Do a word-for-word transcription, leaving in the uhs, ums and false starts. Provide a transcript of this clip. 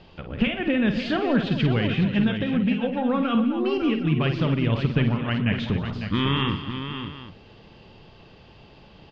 Canada in a similar situation in that they would be overrun immediately by somebody else if they weren't right next to us. Mm-hmm.